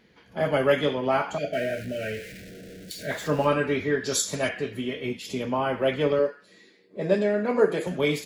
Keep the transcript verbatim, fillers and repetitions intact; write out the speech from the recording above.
I have my regular laptop. I have my extra monitor here just connected via H D M I regular. And then there are a number of different ways